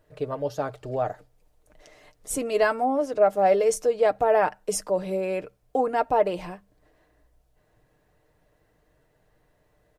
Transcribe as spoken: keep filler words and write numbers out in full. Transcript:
que vamos a actuar. Si miramos, Rafael, esto ya para escoger una pareja,